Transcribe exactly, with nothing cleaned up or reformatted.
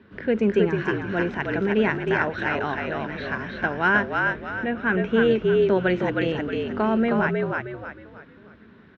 คือจริงๆอะค่ะบริษัทก็ไม่ได้อยากจะเอาใครออกเลยนะคะแต่ว่าด้วยความที่ตัวบริษัทเองก็ไม่ไหว